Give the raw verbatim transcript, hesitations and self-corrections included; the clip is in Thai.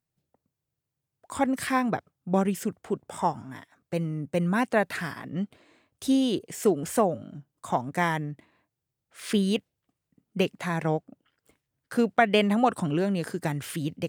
ค่อนข้างแบบบริสุทธิ์ผุดผ่องอ่ะเป็นเป็นมาตรฐานที่สูงส่งของการฟีดเด็กทารกคือประเด็นทั้งหมดของเรื่องนี้คือการฟีดเ